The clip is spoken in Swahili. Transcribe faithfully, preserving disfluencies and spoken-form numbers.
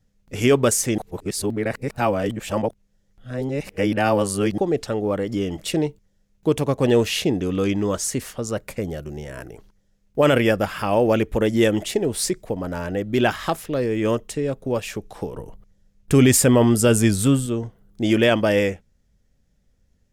Hiyo basi kusubira hawa iju shamba hanye kaida wazoi kumi tangu warejee nchini kutoka kwenye ushindi ulioinua sifa za Kenya duniani. Wanariadha hao waliporejea nchini usiku wa manane bila hafla yoyote ya kuwashukuru. Tulisema mzazi Zuzu ni yule ambaye